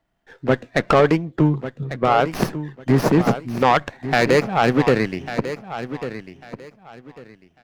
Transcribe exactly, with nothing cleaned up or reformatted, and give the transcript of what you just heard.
But according to Watts, this is not added arbitrarily.